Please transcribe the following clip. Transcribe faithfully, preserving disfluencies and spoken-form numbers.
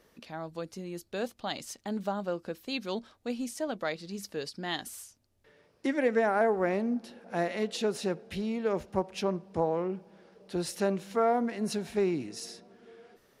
Karol Wojtyła's birthplace, and Wawel Cathedral, where he celebrated his first Mass. Everywhere I went, I echoed the appeal of Pope John Paul to stand firm in the faith.